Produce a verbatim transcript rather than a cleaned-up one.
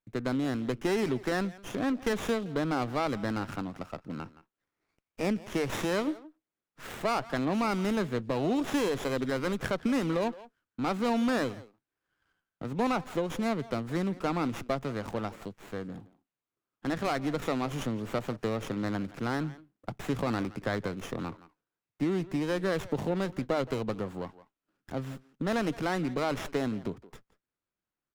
תדמיין, בכאילו, כן? שאין קשר בין אהבה לבין ההכנות לחתונה. אין קשר? פאק, אני לא מאמין לזה. ברור שיש, הרי בגלל זה מתחתנים, לא? מה זה אומר? אז בואו נעצור שנייה ותבינו כמה המשפט הזה יכול לעשות סדר. אני הולך להגיד עכשיו משהו שמבוסס על תיאוריה של מלאני קליין, הפסיכואנליטיקאית הראשונה. תהיו איתי רגע, יש פה חומר טיפה יותר בגבוה. אז מלאני קליין דיברה על שתי עמדות.